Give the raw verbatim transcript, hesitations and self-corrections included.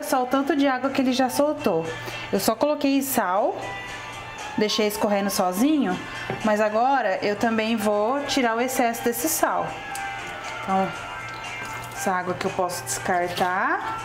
Só o tanto de água que ele já soltou. Eu só coloquei sal, deixei escorrendo sozinho, mas agora eu também vou tirar o excesso desse sal. Então, essa água que eu posso descartar.